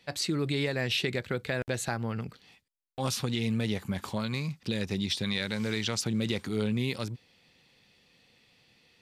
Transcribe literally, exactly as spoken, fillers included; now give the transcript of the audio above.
A pszichológiai jelenségekről kell beszámolnunk. Az, hogy én megyek meghalni, lehet egy isteni elrendelés, az, hogy megyek ölni, az